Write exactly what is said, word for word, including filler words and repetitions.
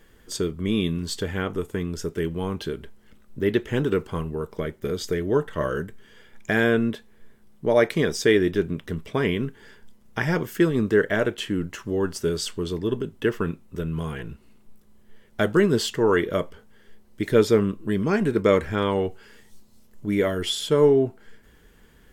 of means to have the things that they wanted. They depended upon work like this. They worked hard. And while I can't say they didn't complain, I have a feeling their attitude towards this was a little bit different than mine. I bring this story up because I'm reminded about how we are so